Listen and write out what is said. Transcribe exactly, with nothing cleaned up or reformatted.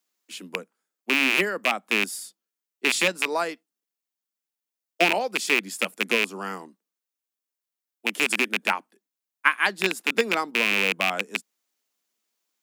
But when you hear about this, it sheds a light on all the shady stuff that goes around when kids are getting adopted. I, I just, the thing that I'm blown away by is